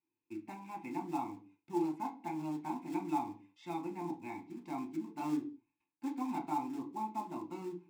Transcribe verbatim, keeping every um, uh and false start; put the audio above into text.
tăng hai phẩy năm lần, thu ngân sách tăng hơn tám phẩy năm lần so với năm một nghìn chín trăm chín mươi tư. Kết cấu hạ tầng được quan tâm đầu tư